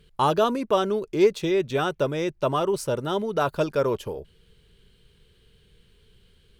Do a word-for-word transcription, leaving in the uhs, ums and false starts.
આગામી પાનું એ છે જ્યાં તમે તમારું સરનામું દાખલ કરો છો.